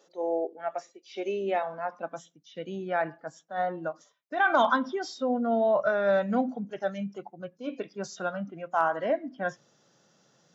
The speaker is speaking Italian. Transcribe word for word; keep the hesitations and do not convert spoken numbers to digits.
una pasticceria, un'altra pasticceria, il castello. Però no, anch'io sono eh, non completamente come te, perché io ho solamente mio padre, che era